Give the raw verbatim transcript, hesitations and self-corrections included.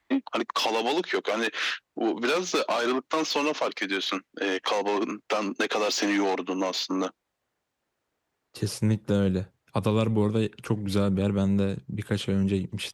hani kalabalık yok. Hani bu biraz da ayrılıktan sonra fark ediyorsun. E, kalabalıktan ne kadar seni yorduğunu aslında. Kesinlikle öyle. Adalar bu arada çok güzel bir yer. Ben de birkaç ay önce gitmiştim.